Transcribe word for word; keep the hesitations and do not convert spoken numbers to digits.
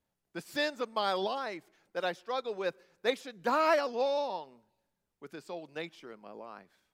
The sins of my life that I struggle with, they should die along with this old nature in my life.